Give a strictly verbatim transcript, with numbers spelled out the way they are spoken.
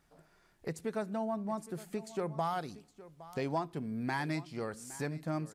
It's because no one wants to fix your body. They want to manage your symptoms